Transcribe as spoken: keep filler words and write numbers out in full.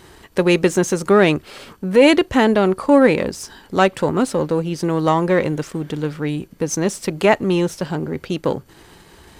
the way business is growing, they depend on couriers like Thomas, although he's no longer in the food delivery business, to get meals to hungry people.